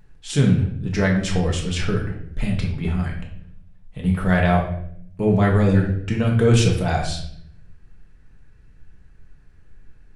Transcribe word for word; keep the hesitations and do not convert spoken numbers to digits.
Soon the dragon's horse was heard panting behind, and he cried out, "Oh, my brother, do not go so fast."